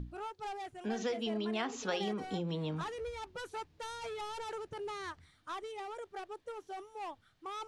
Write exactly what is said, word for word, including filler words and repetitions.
Назови меня своим именем.